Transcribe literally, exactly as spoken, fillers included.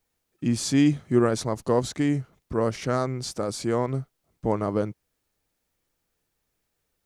Ici, Juraj Slavkovský, prochaine station, Bonne Aventure.